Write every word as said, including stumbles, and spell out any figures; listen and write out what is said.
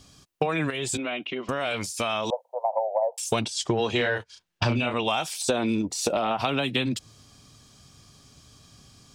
born and raised in Vancouver. I've uh, lived here my whole life. Went to school here. I've never left. And uh, how did I get into